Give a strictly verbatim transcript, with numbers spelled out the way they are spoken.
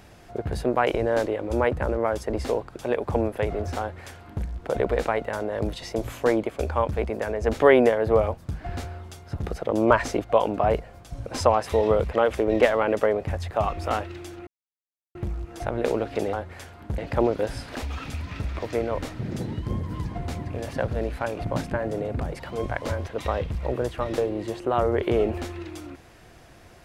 We put some bait in earlier. My mate down the road said he saw a little common feeding, so put a little bit of bait down there, and we've just seen three different carp feeding down there. There's a bream there as well. So I put on a massive bottom bait, a size four rook, and hopefully we can get around the bream and catch a carp. So let's have a little look in here. Yeah, come with us. Probably not giving ourselves any favours by standing here, but he's coming back round to the bait. What I'm going to try and do is just lower it in